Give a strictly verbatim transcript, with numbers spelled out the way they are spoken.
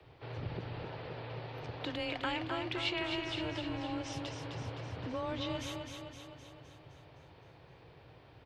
Today I am going to share with you the most gorgeous